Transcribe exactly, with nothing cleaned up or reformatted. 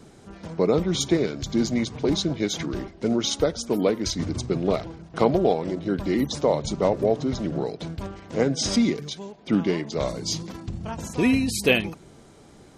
but understands Disney's place in history and respects the legacy that's been left. Come along and hear Dave's thoughts about Walt Disney World and see it through Dave's eyes. Please stand.